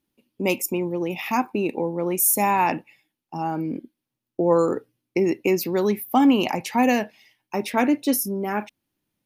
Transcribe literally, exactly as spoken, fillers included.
makes me really happy or really sad, um, or is, is really funny. I try to, I try to just naturally